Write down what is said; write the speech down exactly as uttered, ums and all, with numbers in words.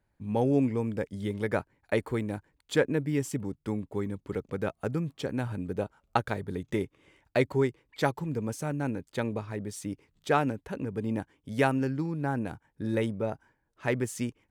ꯃꯑꯣꯡꯂꯣꯝꯗ ꯌꯦꯡꯂꯒ ꯑꯩꯈꯣꯏꯅ ꯆꯠꯅꯕꯤ ꯑꯁꯤꯕꯨ ꯇꯨꯡ ꯀꯣꯏꯅ ꯄꯨꯔꯛꯄꯗ ꯑꯗꯨꯝ ꯆꯠꯅꯍꯟꯕꯗ ꯑꯀꯥꯏꯕ ꯂꯩꯇꯦ꯫ ꯑꯩꯈꯣꯏ ꯆꯥꯛꯈꯨꯝꯗ ꯃꯁꯥ ꯅꯥꯟꯅ ꯆꯪꯕ ꯍꯥꯏꯕꯁꯤ ꯆꯥꯅ ꯊꯛꯅꯕꯅꯤꯅ ꯌꯥꯝꯅ ꯂꯨ ꯅꯥꯟꯅ ꯂꯩꯕ ꯍꯥꯏꯕꯁꯤ